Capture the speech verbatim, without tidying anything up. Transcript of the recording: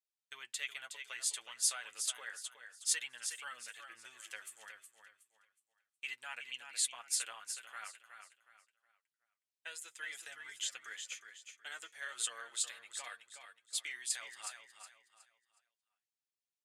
who had taken up a place to one side of the square, sitting in a throne that had been moved there for him. He did not immediately spot Sidon in the crowd. As the three of them reached the bridge, another pair of Zora was standing guard, spears held high.